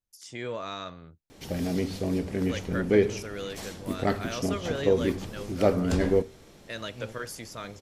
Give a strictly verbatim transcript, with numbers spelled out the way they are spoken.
to um šta je na misao, on je premješten u Beč i praktično će to biti zadnji njegov. And like the first two songs